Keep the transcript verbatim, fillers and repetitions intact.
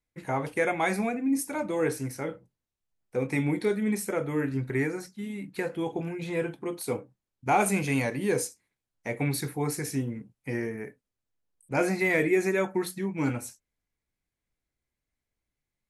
ficava que era mais um administrador, assim, sabe? Então, tem muito administrador de empresas que, que atua como um engenheiro de produção. Das engenharias, é como se fosse assim: é, das engenharias, ele é o curso de humanas.